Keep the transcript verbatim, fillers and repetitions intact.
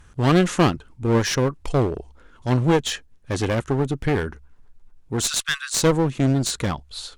One in front bore a short pole, on which, as it afterwards appeared, were suspended several human scalps.